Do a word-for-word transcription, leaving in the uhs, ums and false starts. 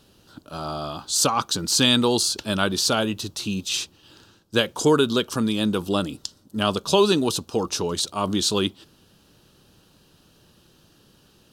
uh, socks and sandals, and I decided to teach that corded lick from the end of Lenny. Now, the clothing was a poor choice, obviously.